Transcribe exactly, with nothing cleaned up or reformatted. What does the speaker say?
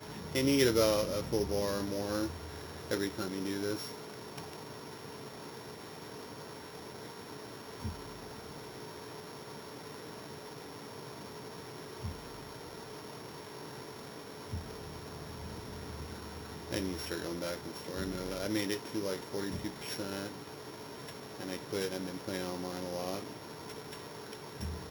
And you get about a full bar or more every time you do this. And you start going back in story mode. I made it to like forty-two percent, and I quit. I've been playing online a lot.